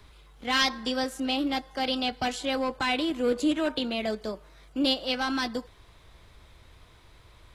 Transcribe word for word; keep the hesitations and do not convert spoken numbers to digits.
રાત દિવસ મહેનત કરીને પરસેવો પાડી રોજી રોટી મેળવતો ને એવામાં દુઃખ